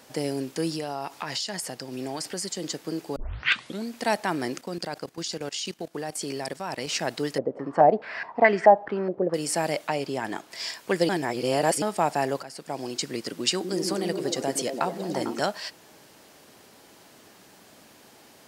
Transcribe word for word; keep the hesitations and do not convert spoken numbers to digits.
De întâi a șasea două mii nouăsprezece, începând cu un tratament contra căpușelor și populației larvare și adulte de țânțari, realizat prin pulverizare aeriană. Pulverizarea aeriană va avea loc asupra municipiului Târgu Jiu, în zonele cu vegetație abundentă,